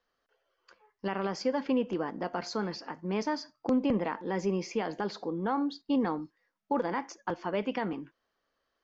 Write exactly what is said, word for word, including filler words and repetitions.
La relació definitiva de persones admeses contindrà les inicials dels cognoms i nom, ordenats alfabèticament.